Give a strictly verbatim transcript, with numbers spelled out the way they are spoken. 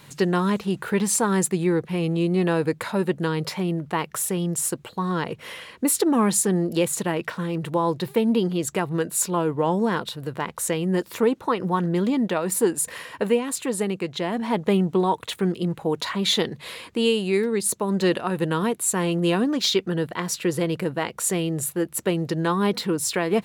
denied he criticised the European Union over COVID nineteen vaccine supply. Mister Morrison yesterday claimed, while defending his government's slow rollout of the vaccine, that three point one million doses of the AstraZeneca jab had been blocked from importation. The E U responded overnight saying the only shipment of AstraZeneca vaccines that's been denied to Australia